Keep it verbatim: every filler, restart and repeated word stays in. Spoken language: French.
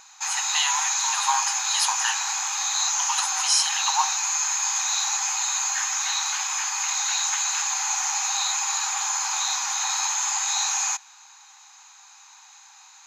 Cette P M E innovante, qui sont-elles? On retrouve ici les droits.